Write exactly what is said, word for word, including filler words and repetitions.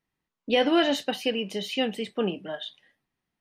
Hi ha dues especialitzacions disponibles.